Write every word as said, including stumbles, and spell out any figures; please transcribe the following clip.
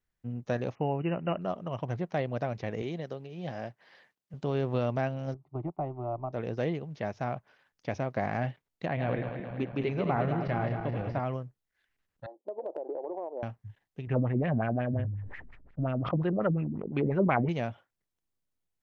Ừ, tài liệu phô chứ nó nó nó, nó còn không thèm chép tay mà người ta còn chả để ý, nên tôi nghĩ hả, tôi vừa mang vừa chép tay vừa mang tài liệu giấy thì cũng chả sao, chả sao cả. Thế anh là bị bị, bị đánh dỡ bài luôn chứ trời, không hiểu sao luôn. Nó cũng là tài liệu mà đúng không nhỉ? À, bình thường mà thầy nhớ là mà mà mà mà, mà không tới mức là bị đánh dỡ bài chứ nhỉ.